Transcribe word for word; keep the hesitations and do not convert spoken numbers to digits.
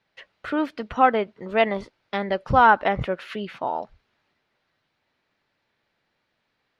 Proof departed Rennes and the club entered free fall.